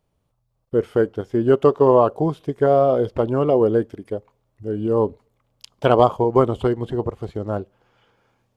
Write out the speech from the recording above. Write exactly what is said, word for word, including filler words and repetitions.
Perfecto. Sí, yo toco acústica, española o eléctrica. Eh, Yo trabajo, bueno, soy músico profesional.